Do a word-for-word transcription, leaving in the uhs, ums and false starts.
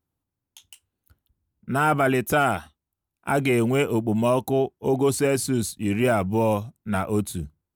N'abalị taa, a ga-enwe okpomọkụ ogo Celsius iri abụọ na otu.